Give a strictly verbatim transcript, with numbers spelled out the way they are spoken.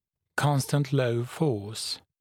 constant low force,